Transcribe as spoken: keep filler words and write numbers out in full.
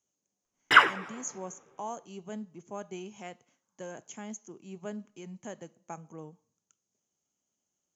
And this was all even before they had the chance to even enter the bungalow.